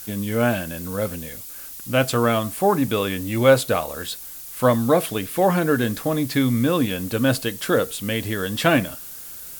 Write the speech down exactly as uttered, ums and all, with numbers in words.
billion yuan in revenue. That's around forty billion U S dollars from roughly four hundred twenty-two million domestic trips made here in China.